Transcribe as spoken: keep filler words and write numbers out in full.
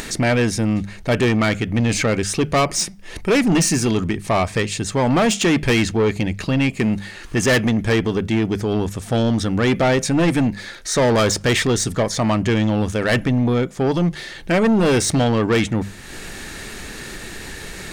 matters, and they do make administrative slip-ups. But even this is a little bit far-fetched as well. Most G Ps work in a clinic, and there's admin people that deal with all of the forms and rebates, and even solo specialists have got someone doing all of their admin work for them. Now, in the smaller regional